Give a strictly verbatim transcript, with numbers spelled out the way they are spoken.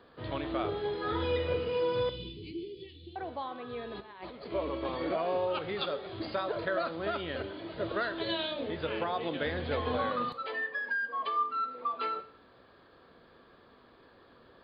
twenty-five. Photobombing you in the back. Photobombing. Oh, he's a South Carolinian. He's a problem banjo player.